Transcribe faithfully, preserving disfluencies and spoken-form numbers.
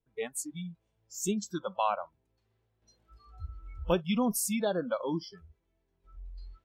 density sinks to the bottom. But you don't see that in the ocean.